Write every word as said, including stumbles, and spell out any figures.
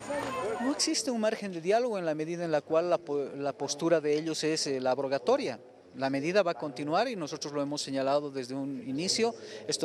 No existe un margen de diálogo en la medida en la cual la, la postura de ellos es eh, la abrogatoria. La medida va a continuar y nosotros lo hemos señalado desde un inicio. Esto